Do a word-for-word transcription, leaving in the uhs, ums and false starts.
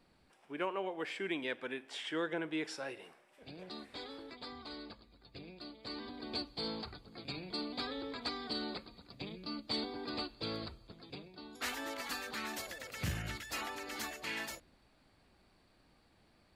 We don't know what we're shooting yet, but it's sure gonna be exciting.